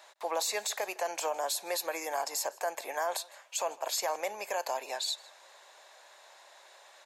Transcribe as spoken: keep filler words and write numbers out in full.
Poblacions que habiten zones més meridionals i septentrionals són parcialment migratòries.